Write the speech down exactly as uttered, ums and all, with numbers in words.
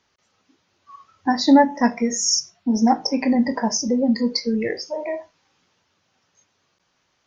Ashamattakis was not taken into custody until two years later.